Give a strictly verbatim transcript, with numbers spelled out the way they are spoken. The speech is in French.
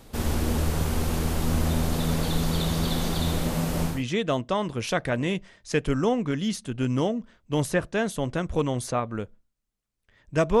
Obligé d'entendre chaque année cette longue liste de noms dont certains sont imprononçables. D'abord,